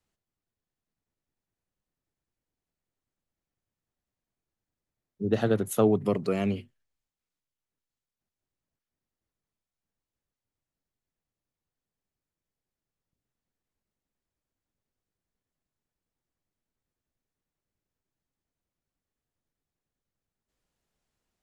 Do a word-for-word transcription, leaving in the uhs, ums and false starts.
ودي حاجة تتفوت برضه يعني.